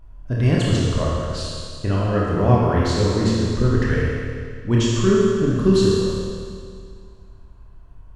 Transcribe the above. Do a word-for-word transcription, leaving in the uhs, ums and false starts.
A dance was in progress in honor of the robbery so recently perpetrated, which proved conclusively